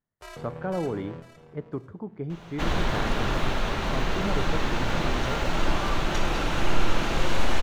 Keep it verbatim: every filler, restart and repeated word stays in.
ସକାଳ ଓଳି ଏ ତୁଠକୁ କେହି ସ୍ତ୍ରୀ ଲୋକ ସମ୍ପୂର୍ଣ୍ଣ ରୂପେ